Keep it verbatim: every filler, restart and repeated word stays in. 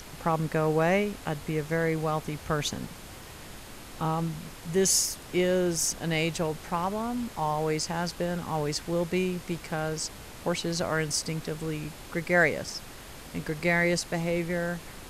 the problem go away, I'd be a very wealthy person. Um, this is an age-old problem, always has been, always will be, because horses are instinctively gregarious. And gregarious behavior